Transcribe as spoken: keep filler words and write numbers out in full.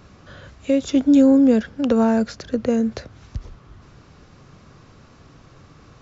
я чуть не умер два экстрадент